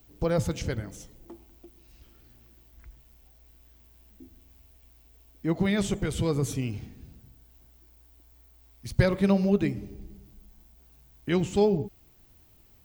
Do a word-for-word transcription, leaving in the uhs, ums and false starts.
por essa diferença. Eu conheço pessoas assim. Espero que não mudem. Eu sou